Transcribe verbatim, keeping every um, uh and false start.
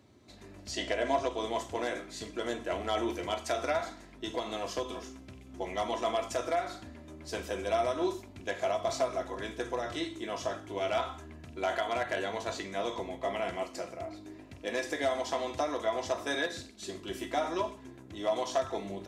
Si queremos lo podemos poner simplemente a una luz de marcha atrás y cuando nosotros pongamos la marcha atrás se encenderá la luz, dejará pasar la corriente por aquí y nos actuará la cámara que hayamos asignado como cámara de marcha atrás. En este que vamos a montar lo que vamos a hacer es simplificarlo y vamos a conmutar